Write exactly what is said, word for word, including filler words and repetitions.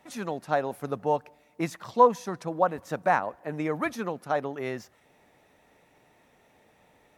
The original title for the book is closer to what it's about, and the original title is